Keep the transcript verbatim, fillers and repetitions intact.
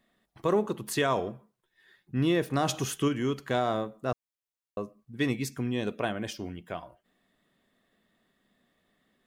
Първо като цяло, ние в нашото студио, така, аз винаги искам ние да правим нещо уникално.